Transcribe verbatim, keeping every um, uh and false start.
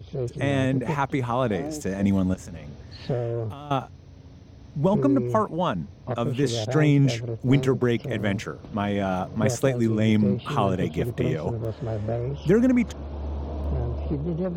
And happy holidays to anyone listening. Uh, welcome to part one of this strange winter break adventure, my uh, my slightly lame holiday gift to you. They're going to be... T-